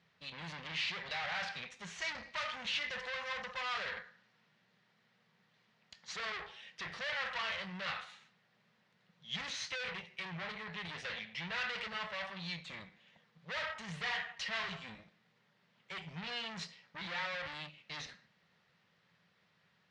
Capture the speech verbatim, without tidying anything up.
He uses this shit without asking. It's the same fucking shit that's going on with the Father. So, to clarify enough, you stated in one of your videos that you do not make enough off of YouTube. What does that tell you? It means reality is